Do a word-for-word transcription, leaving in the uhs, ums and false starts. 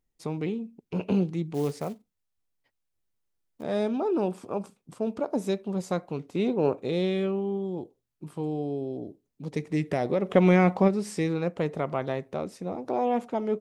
São bem de boa, sabe? É, mano, f- foi um prazer conversar contigo. Eu vou, vou ter que deitar agora, porque amanhã eu acordo cedo, né, pra ir trabalhar e tal. Senão a galera vai ficar meio